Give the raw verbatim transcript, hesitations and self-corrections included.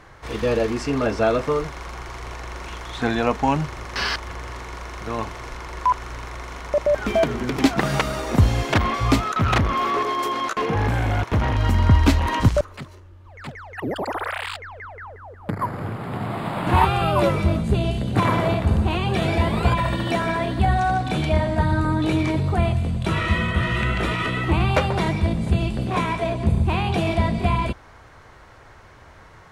Hey Dad, have you seen my xylophone? Cellular phone? No.